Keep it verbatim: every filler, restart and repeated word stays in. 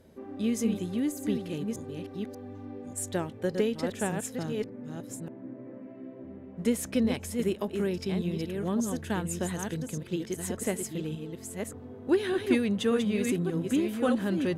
Using the U S B cable, start the data transfer. Disconnect the operating unit once the transfer has been completed successfully. We hope you enjoy using your B F one hundred